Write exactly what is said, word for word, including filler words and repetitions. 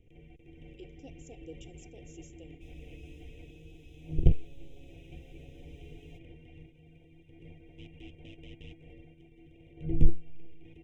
It cuts up the transport system.